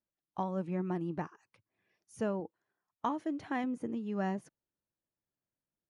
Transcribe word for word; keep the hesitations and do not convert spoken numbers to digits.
all of your money back. So oftentimes in the U S,